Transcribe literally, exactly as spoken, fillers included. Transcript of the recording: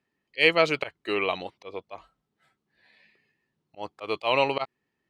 Ei väsytä kyllä, mutta, tota, mutta tota, on ollut vähän